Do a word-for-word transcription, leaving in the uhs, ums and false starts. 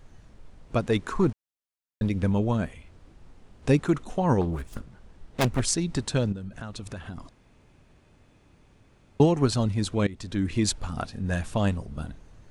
But they could sending them away. They could quarrel with them and proceed to turn them out of the house. The Lord was on his way to do his part in their final ban.